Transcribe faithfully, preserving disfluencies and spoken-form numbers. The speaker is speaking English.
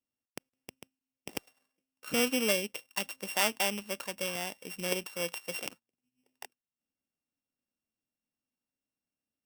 Snowy Lake, at the south end of the caldera, is noted for its fishing.